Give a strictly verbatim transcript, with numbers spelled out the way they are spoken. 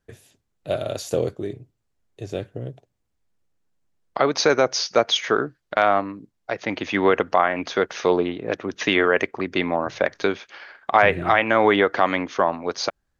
uh, stoically. Is that correct? I would say that's that's true. Um, I think if you were to buy into it fully, it would theoretically be more effective. I hmm I know where you're coming from with